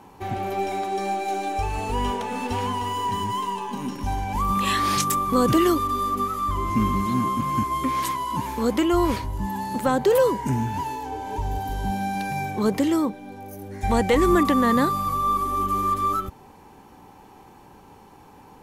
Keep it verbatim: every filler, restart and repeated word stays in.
వదులు వదులు వదులు వదులు వదలమంటున్నానా?